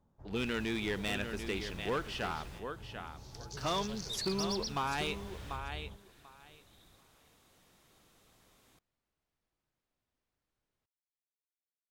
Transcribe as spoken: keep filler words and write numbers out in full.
Lunar New Year Manifestation New Year Workshop. Workshop. Come, Come to, to my my.